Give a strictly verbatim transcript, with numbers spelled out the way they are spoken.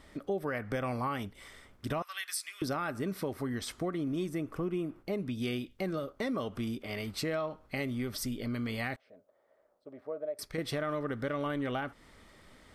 over at BetOnline. Get all the latest news, odds, info for your sporting needs, including N B A, M L B, N H L, and U F C M M A action. So before the next pitch, head on over to BetOnline your laptop.